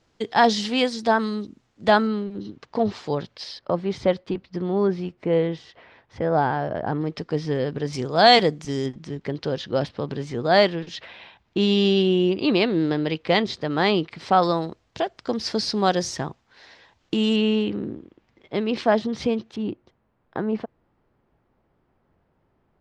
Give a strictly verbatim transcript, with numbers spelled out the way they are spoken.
Às vezes dá-me dá-me conforto ouvir certo tipo de músicas, sei lá, há muita coisa brasileira, de, de cantores gospel brasileiros e, e mesmo americanos também, que falam, pronto, como se fosse uma oração. E a mim faz-me sentir. A mim